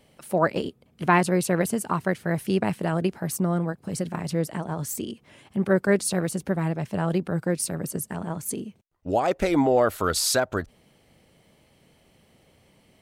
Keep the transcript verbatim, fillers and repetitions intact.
four eight. Advisory services offered for a fee by Fidelity Personal and Workplace Advisors, L L C, and brokerage services provided by Fidelity Brokerage Services, L L C. Why pay more for a separate